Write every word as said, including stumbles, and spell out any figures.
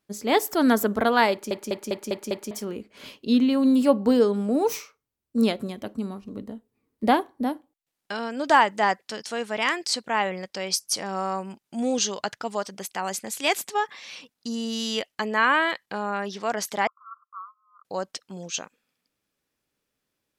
наследство, она забрала эти, эти, эти, эти, эти, эти тела. Или у нее был муж? Нет, нет, так не может быть, да? Да, да? Э, ну да, да, т- твой вариант, все правильно. То есть э, мужу от кого-то досталось наследство, и она э, его растратила от мужа.